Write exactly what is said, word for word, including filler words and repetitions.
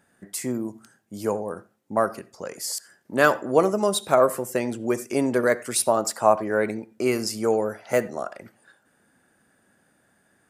to your marketplace. Now, one of the most powerful things within direct response copywriting is your headline.